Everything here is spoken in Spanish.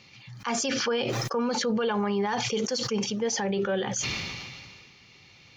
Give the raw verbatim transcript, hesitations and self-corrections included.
Así fue como supo la humanidad ciertos principios agrícolas.